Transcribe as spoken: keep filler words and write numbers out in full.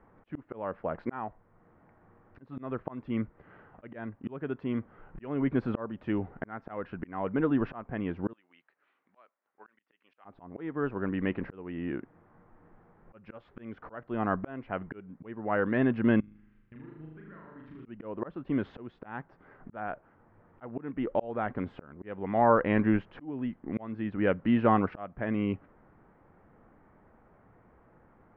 to fill our flex. Now, this is another fun team. Again, you look at the team, the only weakness is R B two, and that's how it should be. Now, admittedly, Rashad Penny is really weak, but we're going to be taking shots on waivers. We're going to be making sure that we adjust things correctly on our bench, have good waiver wire management. And we'll figure out R B two as we go. The rest of the team is so stacked that I wouldn't be all that concerned. We have Lamar, Andrews, two elite onesies. We have Bijan, Rashad Penny,